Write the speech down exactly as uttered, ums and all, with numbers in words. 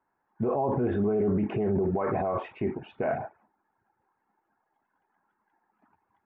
The office later became the White House Chief of Staff.